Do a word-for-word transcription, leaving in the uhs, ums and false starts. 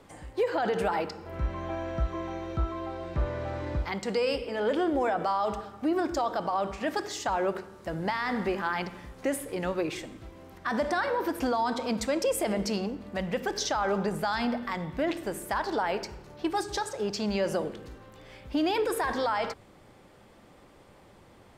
You heard it right. And today, in a little more about, we will talk about Rifat Shahrukh, the man behind this innovation. At the time of its launch in twenty seventeen, when Rifat Shahrukh designed and built the satellite, he was just eighteen years old. He named the satellite